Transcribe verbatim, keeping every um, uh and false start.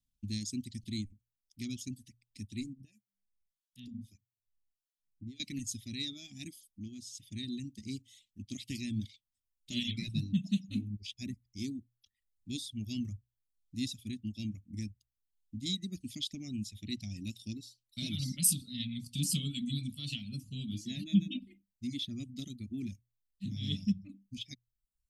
ده سانت كاترين، جبل سانت كاترين ده تحفه. دي بقى كانت سفريه بقى، عارف اللي هو السفريه اللي انت ايه، انت رحت غامر طالع جبل مش عارف ايه. بص مغامره، دي سفريه مغامره بجد. دي دي ما تنفعش طبعا سفريه عائلات خالص خالص. انا بس يعني كنت لسه اقول لك دي ما تنفعش عائلات خالص. لا لا لا دي شباب درجه اولى، مش حاجه